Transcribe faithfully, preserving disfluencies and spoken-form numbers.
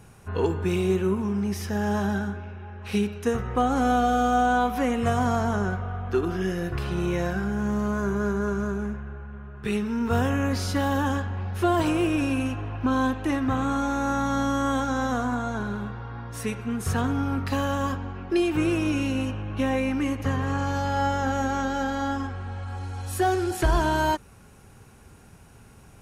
ඔබේ රු නිසා හිත පාවෙලා දුර ගියා පෙම් වර්ෂා වහී මාතෙමා සිත් සංකා නිවී යයි මෙදා සංසාර